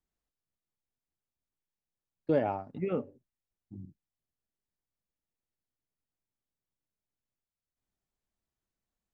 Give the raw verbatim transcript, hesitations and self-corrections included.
对啊，因为嗯